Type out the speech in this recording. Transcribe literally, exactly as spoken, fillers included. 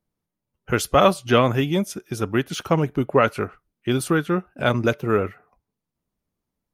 Her spouse, John Higgins, is a British comic book writer, illustrator and letterer.